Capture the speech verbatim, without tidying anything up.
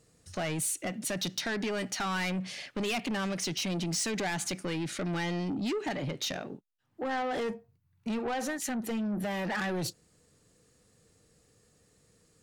place at such a turbulent time when the economics are changing so drastically from when you had a hit show? Well, it it wasn't something that I was